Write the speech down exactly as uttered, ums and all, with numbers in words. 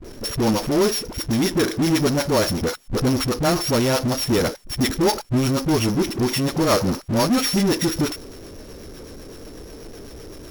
Что находится в Твиттер или в Одноклассниках, потому что там своя атмосфера. В ТикТок нужно тоже быть очень аккуратным. Молодежь сильно чувствует